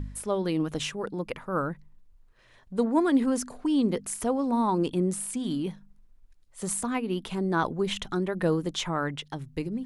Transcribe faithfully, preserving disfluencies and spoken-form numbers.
slowly and with a short look at her. "The woman who has queened so long in C. Society cannot wish to undergo the charge of bigamy."